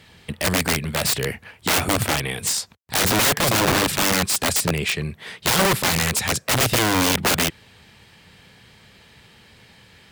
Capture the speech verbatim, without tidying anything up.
and every great investor, Yahoo Finance. As America's number one finance destination, Yahoo Finance has everything you need, whether